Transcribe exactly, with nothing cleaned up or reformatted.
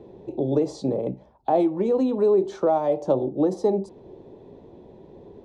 listening. I really, really try to listen to